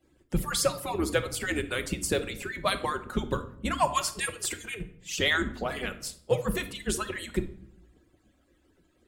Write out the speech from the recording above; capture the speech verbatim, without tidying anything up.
The first cell phone was demonstrated in nineteen seventy-three by Martin Cooper. You know what wasn't demonstrated? Shared plans. Over fifty years later, you could